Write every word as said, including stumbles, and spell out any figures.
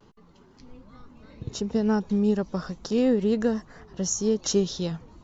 чемпионат мира по хоккею рига россия чехия